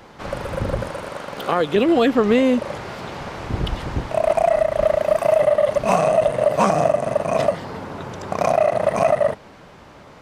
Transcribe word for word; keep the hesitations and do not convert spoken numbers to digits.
Alright, get him away from me.